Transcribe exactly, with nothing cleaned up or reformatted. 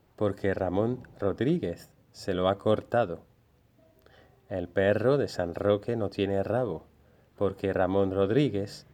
porque Ramón Rodríguez se lo ha cortado. El perro de San Roque no tiene rabo, porque Ramón Rodríguez